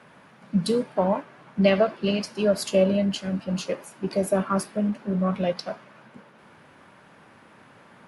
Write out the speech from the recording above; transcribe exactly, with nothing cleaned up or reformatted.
Dupont never played the Australian Championships because her husband would not let her.